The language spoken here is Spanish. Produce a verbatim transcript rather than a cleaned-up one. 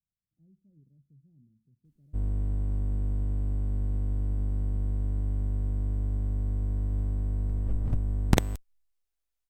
Alfa y rayos gamma, posee